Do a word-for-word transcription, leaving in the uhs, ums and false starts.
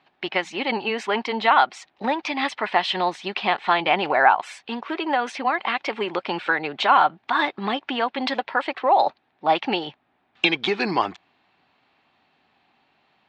Because you didn't use LinkedIn Jobs. LinkedIn has professionals you can't find anywhere else, including those who aren't actively looking for a new job, but might be open to the perfect role, like me. In a given month,